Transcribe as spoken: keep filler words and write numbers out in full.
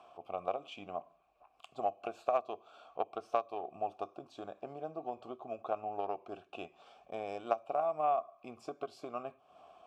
per andare al cinema. Insomma, ho prestato, ho prestato molta attenzione e mi rendo conto che comunque hanno un loro perché. Eh, la trama in sé per sé non è